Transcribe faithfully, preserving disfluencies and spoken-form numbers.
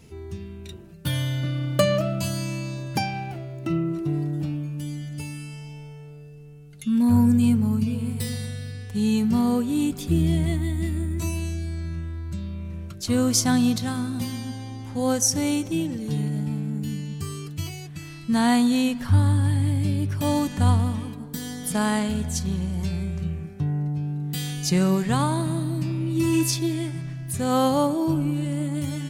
某年某月的某一天，就像一张破碎的脸，难以开口道再见，就让一切走远。